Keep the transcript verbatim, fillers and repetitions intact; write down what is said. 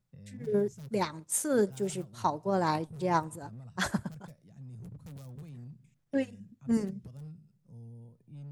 是两次就是跑过来这样子。对，嗯。